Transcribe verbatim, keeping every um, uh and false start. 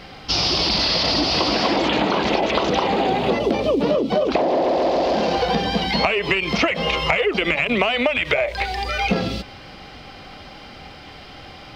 I've been tricked. I'll demand my money back.